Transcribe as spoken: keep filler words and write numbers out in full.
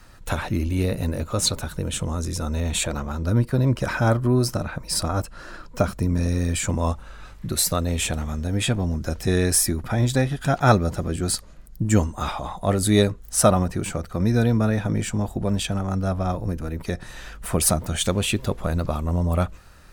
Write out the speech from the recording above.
تحلیلی انعکاس را تقدیم شما عزیزان شنونده میکنیم که هر روز در همین ساعت تقدیم شما دوستان شنونده میشه با مدت سی و پنج دقیقه، البته به جز جمعه ها. آرزوی سلامتی و شادکامی داریم برای همه شما خوبان شنونده و امیدواریم که فرصت داشته باشید تا پایان برنامه ما را